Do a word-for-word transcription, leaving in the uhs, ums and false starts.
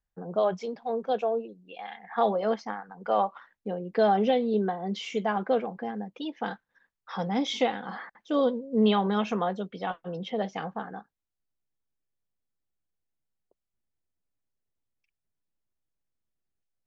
能够精通各种语言，然后我又想能够有一个任意门去到各种各样的地方，好难选啊。就你有没有什么就比较明确的想法呢？